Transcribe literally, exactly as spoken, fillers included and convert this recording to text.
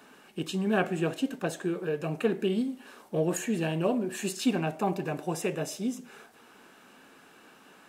est inhumain à plusieurs titres, parce que euh, dans quel pays on refuse à un homme, fût-il en attente d'un procès d'assises,